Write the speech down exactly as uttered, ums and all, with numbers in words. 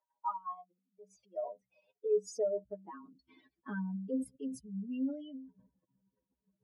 on this field is so profound. Um, it's it's really